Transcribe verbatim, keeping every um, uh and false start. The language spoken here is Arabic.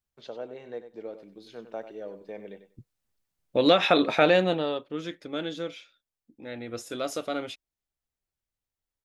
شغال ايه هناك دلوقتي؟ البوزيشن بتاعك ايه او بتعمل ايه؟ والله حل... حاليا انا بروجكت مانجر. يعني بس للاسف انا مش